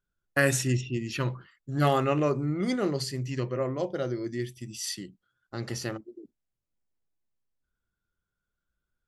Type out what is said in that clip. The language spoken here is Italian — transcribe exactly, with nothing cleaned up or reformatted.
Eh sì, sì, diciamo, no, non l'ho- lui non l'ho sentito, però l'opera devo dirti di sì, anche se...